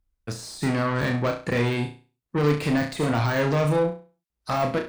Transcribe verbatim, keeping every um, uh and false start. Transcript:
you know, and what they really connect to on a higher level. Uh, but